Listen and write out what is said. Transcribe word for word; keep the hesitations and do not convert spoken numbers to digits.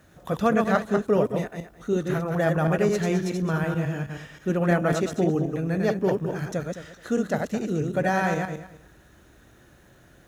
ขอโทษนะครับคือปลวกเนี่ยคือทางโรงแรมเราไม่ได้ใช้ใช้ไม้นะฮะคือโรงแรมเราใช้ปูนดังนั้นเนี่ยปลวกอาจจะขึ้นจากที่อื่นก็ได้